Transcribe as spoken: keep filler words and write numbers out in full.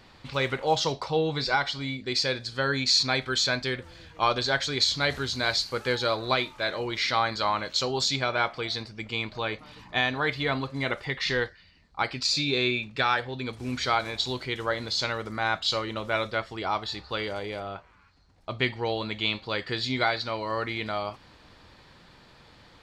play, but also Cove is actually, they said it's very sniper centered. Uh, there's actually a sniper's nest, but there's a light that always shines on it, so we'll see how that plays into the gameplay. And right here I'm looking at a picture. I could see a guy holding a boom shot, and it's located right in the center of the map, so you know that'll definitely obviously play a uh, a big role in the gameplay, because you guys know we're already in a